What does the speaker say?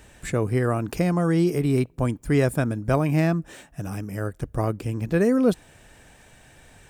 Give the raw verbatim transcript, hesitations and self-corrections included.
Show here on K M R E eighty-eight point three F M in Bellingham, and I'm Eric the Prog King, and today we're listening